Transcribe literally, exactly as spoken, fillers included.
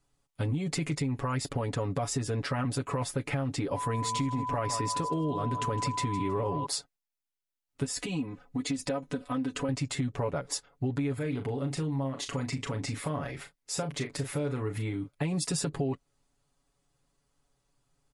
A new ticketing price point on buses and trams across the county offering student prices to all under twenty-two-year-olds. The scheme, which is dubbed the under twenty-two products, will be available until March twenty twenty-five, subject to further review, aims to support